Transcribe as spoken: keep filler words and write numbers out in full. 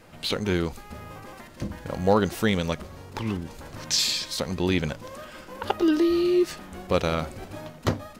I'm starting to, you know, Morgan Freeman, like, starting to believe in it. I believe. But, uh,